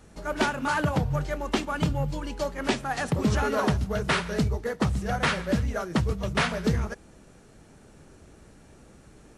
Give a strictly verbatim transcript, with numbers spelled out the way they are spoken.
Hablar malo, porque motivo animo público que me está escuchando. Después yo tengo que pasear, me pedirá disculpas, no me deja de...